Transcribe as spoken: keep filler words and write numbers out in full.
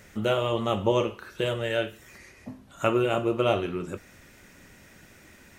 Dawał na borg ten jak aby, aby brali ludzie.